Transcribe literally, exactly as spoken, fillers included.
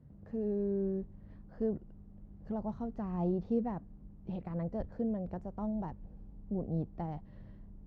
คือคือคือเราก็เข้าใจที่แบบเหตุการณ์นั้นเกิดขึ้นมันก็จะต้องแบบหงุดหงิดแต่